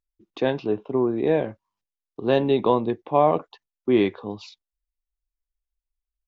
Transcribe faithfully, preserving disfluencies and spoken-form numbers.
gently through the air, landing on the parked vehicles.